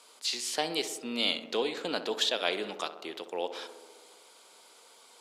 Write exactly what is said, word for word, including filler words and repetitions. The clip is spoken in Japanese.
実際にですねどういうふうな読者がいるのかっていうところ